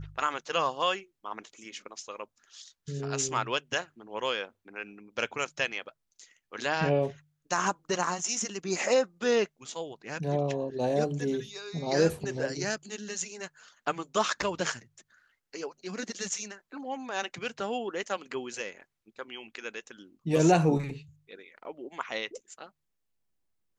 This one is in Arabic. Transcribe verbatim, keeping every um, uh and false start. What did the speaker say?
فانا عملت لها هاي ما عملتليش، فانا استغربت. فاسمع الواد ده من ورايا من البلكونه الثانيه بقى يقول لها اه ده عبد العزيز اللي بيحبك، وصوت يا ابن اه يا العيال ابن ال... دي انا يا ابن عارفهم ال... العيال دي. يا ابن اللذينه. قامت ضحكه ودخلت. يا يا ولد اللذينه. المهم انا كبرت اهو لقيتها متجوزاه يعني من كام يوم كده، لقيت يا القصه. لهوي. يعني ابو ام حياتي صح.